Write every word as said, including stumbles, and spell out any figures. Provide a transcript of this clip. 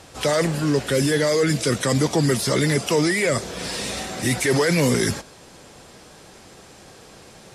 Lo que ha llegado el intercambio comercial en estos días y que bueno...